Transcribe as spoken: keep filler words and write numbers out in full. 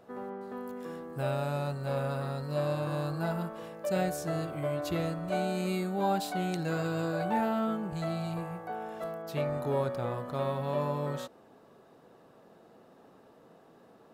啦啦啦啦，再次遇见你，我喜乐洋溢。经过祷告后。